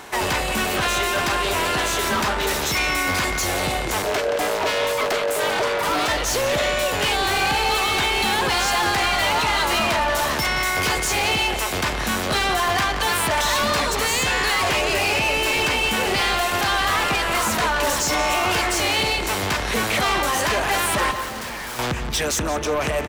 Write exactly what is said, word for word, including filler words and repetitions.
Just nod your head